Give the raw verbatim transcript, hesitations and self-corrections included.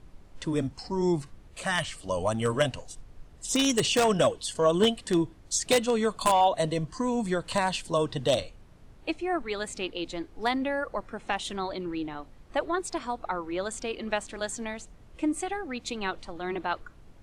to improve cash flow on your rentals. See the show notes for a link to schedule your call and improve your cash flow today. If you're a real estate agent, lender, or professional in Reno that wants to help our real estate investor listeners, consider reaching out to learn about